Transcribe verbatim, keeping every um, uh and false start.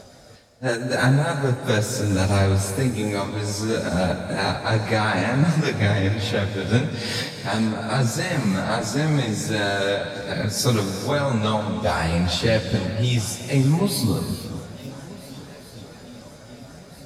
Uh, another person that I was thinking of is uh, a, a guy, another guy in Shepparton, um, Azim. Azim is a, a sort of well-known guy in Shepparton. He's a Muslim.